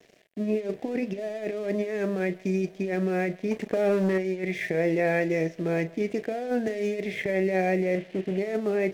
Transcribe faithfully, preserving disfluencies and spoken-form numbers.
Niekur gero nematyti, matyt kalnai ir šalelės, matyt kalnai ir šalelės, tik nematyti.